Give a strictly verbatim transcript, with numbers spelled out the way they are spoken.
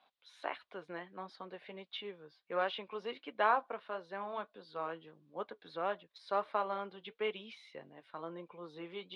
certas, né, não são definitivas. Eu acho inclusive que dá para fazer um episódio, um outro episódio, só falando de perícia, né, falando inclusive de